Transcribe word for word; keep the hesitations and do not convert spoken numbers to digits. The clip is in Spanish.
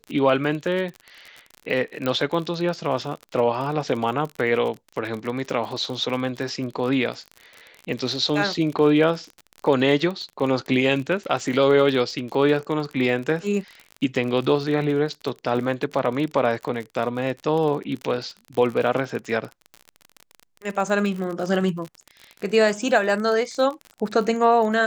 igualmente, eh, no sé cuántos días trabaja- trabajas a la semana, pero por ejemplo mi trabajo son solamente cinco días. Entonces son Claro. cinco días con ellos, con los clientes, así lo veo yo, cinco días con los clientes Sí. y tengo dos días libres totalmente para mí, para desconectarme de todo y pues volver a resetear. Me pasa lo mismo, me pasa lo mismo. ¿Qué te iba a decir? Hablando de eso, justo tengo una